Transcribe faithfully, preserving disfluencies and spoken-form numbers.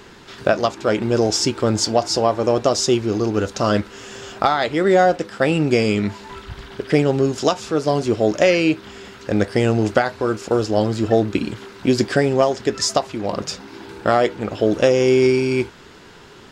that left, right, middle sequence whatsoever, though it does save you a little bit of time. Alright, here we are at the crane game. The crane will move left for as long as you hold A, and the crane will move backward for as long as you hold B. Use the crane well to get the stuff you want. Alright, I'm going to hold A,